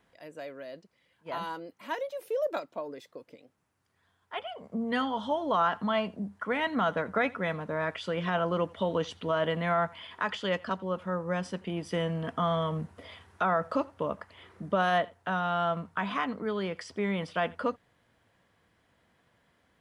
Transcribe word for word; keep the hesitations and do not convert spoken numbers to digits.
as I read. Yes. Um, how did you feel about Polish cooking? I didn't know a whole lot. My grandmother, great-grandmother actually had a little Polish blood, and there are actually a couple of her recipes in um, our cookbook, but um, I hadn't really experienced it. I'd cooked